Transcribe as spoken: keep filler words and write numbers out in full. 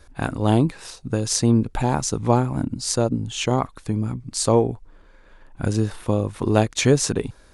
At length there seemed to pass a violent, sudden shock through my soul, as if of electricity.